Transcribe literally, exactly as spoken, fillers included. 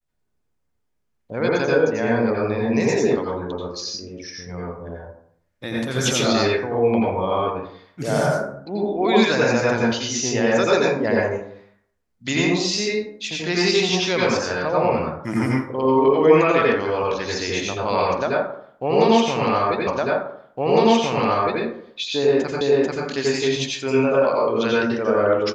Evet evet, yani ne, ne zevk alıyorlar açıkçası diye düşünüyorum yani. Hiç Enteresan abi. zevk olmamalı abi. Ya bu o yüzden zaten P C yani zaten yani birincisi şimdi PlayStation çıkıyor mesela, tamam mı? Hı hı. O- Oyunlar yapıyorlar PlayStation'da falan filan. Ondan sonra abi Ondan sonra abi işte tabii tabii PlayStation çıktığında özellikle beraber